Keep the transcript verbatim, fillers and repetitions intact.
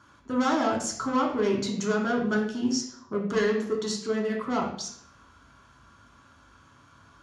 The Ryots cooperate to drum out monkeys or birds that destroy their crops.